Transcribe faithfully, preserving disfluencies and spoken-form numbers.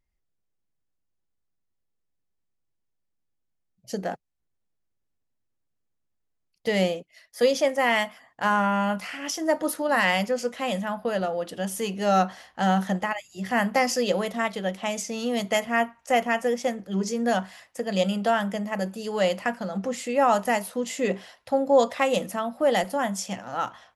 是的。对，所以现在啊、他现在不出来，就是开演唱会了，我觉得是一个呃很大的遗憾，但是也为他觉得开心，因为在他在他这个现如今的这个年龄段跟他的地位，他可能不需要再出去通过开演唱会来赚钱了，